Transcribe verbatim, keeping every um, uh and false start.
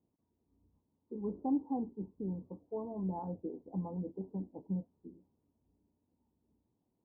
It would sometimes be seen for formal marriages among the different ethnicities.